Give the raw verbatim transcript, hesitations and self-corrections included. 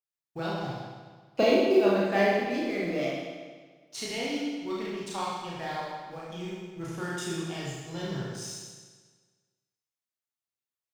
Welcome. Thank you. I'm excited to be here today. Today, we're going to be talking about what you refer to as glimmers.